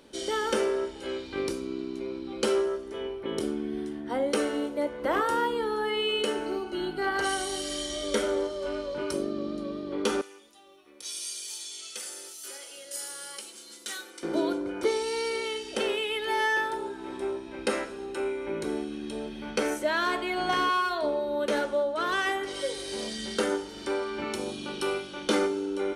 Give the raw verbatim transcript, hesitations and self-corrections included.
Halina tayo'y huminga. Sa ilalim ng puting ilaw, sa dilaw na buwan,